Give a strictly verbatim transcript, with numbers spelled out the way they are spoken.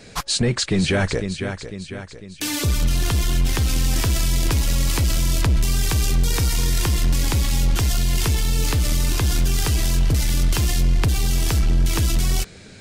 Snakeskin jacket. Snakeskin jacket.